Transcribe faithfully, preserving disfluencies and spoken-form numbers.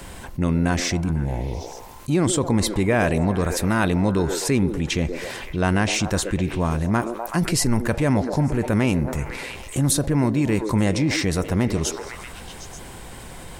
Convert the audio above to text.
non nasce di nuovo. Io non so come spiegare in modo razionale, in modo semplice, la nascita spirituale, ma anche se non capiamo completamente e non sappiamo dire come agisce esattamente lo spirito,